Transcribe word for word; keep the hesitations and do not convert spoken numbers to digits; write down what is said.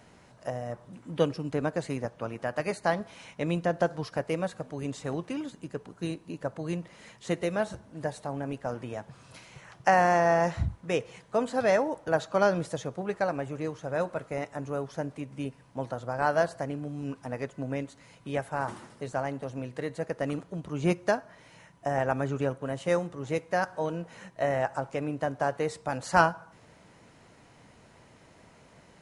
eh, doncs un tema que sigui d'actualitat. Aquest any hem intentat buscar temes que puguin ser útils i que, pugui, i que puguin ser temes d'estar una mica al dia. Eh, bé, com sabeu, l'Escola d'Administració Pública, la majoria ho sabeu perquè ens ho heu sentit dir moltes vegades, tenim un, en aquests moments, i ja fa des de l'any dos mil tretze, que tenim un projecte, eh, la majoria el coneixeu, un projecte on eh, el que hem intentat és pensar